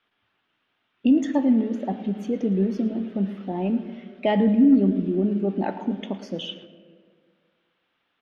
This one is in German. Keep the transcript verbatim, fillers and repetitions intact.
Intravenös applizierte Lösungen von freien Gadolinium-Ionen wirken akut toxisch.